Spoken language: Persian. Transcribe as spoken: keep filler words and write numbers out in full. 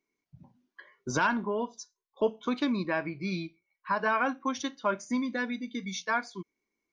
زن گفت: خب تو که میدویدی حداقل پشت تاکسی میدویدی که بیشتر سود.